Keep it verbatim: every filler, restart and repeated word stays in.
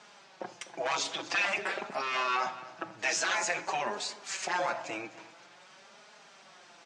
was to take uh, designs and colors, formatting,